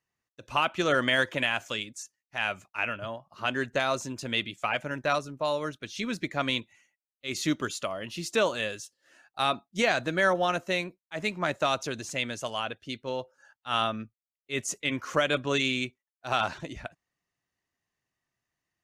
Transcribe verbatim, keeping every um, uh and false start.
the popular American athletes have, I don't know, one hundred thousand to maybe five hundred thousand followers, but she was becoming a superstar, and she still is. Um, yeah, the marijuana thing, I think my thoughts are the same as a lot of people. Um, it's incredibly, uh, yeah.